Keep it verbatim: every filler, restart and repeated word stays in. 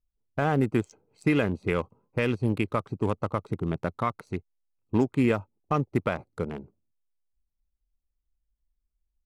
Äänitys Silensio, Helsinki kaksituhattakaksikymmentäkaksi. Lukija Antti Pähkönen.